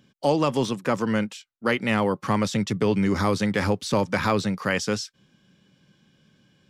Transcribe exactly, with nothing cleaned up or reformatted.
All levels of government right now are promising to build new housing to help solve the housing crisis.